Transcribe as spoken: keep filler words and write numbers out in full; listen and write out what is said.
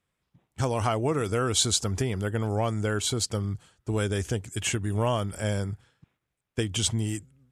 hell or high water, they're a system team. They're going to run their system the way they think it should be run, and they just need